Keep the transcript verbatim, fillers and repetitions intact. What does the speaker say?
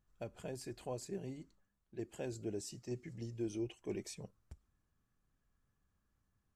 Après ces trois séries, les presses de la Cité publient deux autres collections.